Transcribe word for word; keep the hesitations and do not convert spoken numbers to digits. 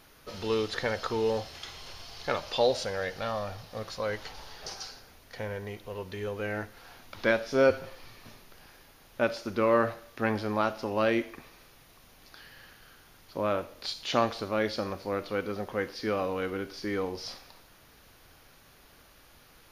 blue. It's kind of cool. It's kind of pulsing right now, it looks like. Kind of neat little deal there. But that's it. That's the door. Brings in lots of light. There's a lot of chunks of ice on the floor, that's why it doesn't quite seal all the way, but it seals.